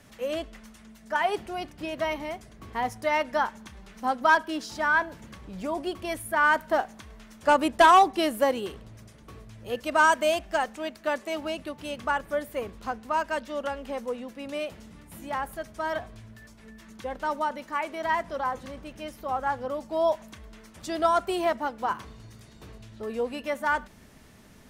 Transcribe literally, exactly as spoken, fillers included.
एक कई ट्वीट किए गए हैं। हैशटैग भगवा की शान योगी के साथ कविताओं के जरिए एक के बाद एक ट्वीट करते हुए, क्योंकि एक बार फिर से भगवा का जो रंग है वो यूपी में सियासत पर चढ़ता हुआ दिखाई दे रहा है। तो राजनीति के सौदागरों को चुनौती है भगवा। तो योगी के साथ